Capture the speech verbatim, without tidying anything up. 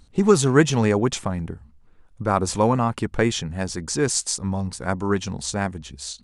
He was originally a witch-finder, about as low an occupation as exists amongst Aboriginal savages.